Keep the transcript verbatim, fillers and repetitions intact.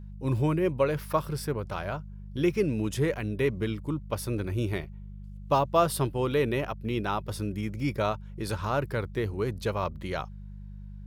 उन्होंने बड़े फ़ख्र से बताया, लेकिन मुझे अंडे बिल्कुल पसंद नहीं हैं। पापा संपोले ने अपनी नापसंदीदगी का इज़हार करते हुए जवाब दिया।